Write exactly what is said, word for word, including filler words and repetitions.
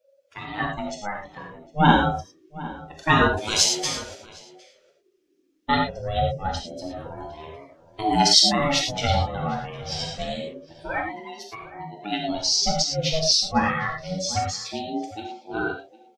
I don't think it's worth it. Well, well, it probably isn't. Not the way the Washington over there. And that smashed digital noise. According to the newspaper, the band was six inches square and sixteen feet long.